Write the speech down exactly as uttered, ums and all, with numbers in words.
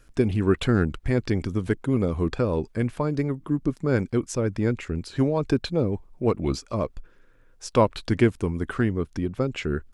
Then he returned, panting, to the Vicuna Hotel and finding a group of men outside the entrance who wanted to know what was up, stopped to give them the cream of the adventure.